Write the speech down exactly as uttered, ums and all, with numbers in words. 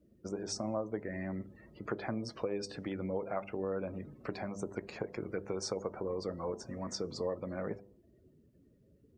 His son loves the game. He pretends plays to be the moat afterward, and he pretends that the that the sofa pillows are moats, and he wants to absorb them and everything.